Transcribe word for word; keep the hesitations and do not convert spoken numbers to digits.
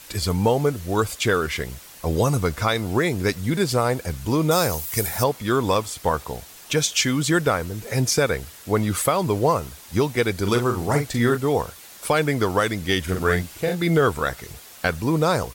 is a moment worth cherishing. A one-of-a-kind ring that you design at Blue Nile can help your love sparkle. Just choose your diamond and setting. When you've found the one, you'll get it delivered right to your door. Finding the right engagement ring can be nerve-wracking. At Blue Nile,